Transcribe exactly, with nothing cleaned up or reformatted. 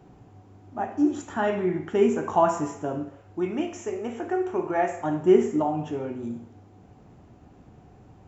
But each time we replace a core system, we make significant progress on this long journey.